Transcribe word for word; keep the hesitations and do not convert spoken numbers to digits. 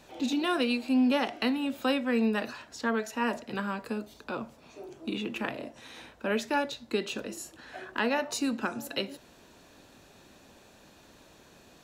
Did you know that you can get any flavoring that Starbucks has in a hot Coke? Oh, you should try it. Butterscotch, good choice. I got two pumps. I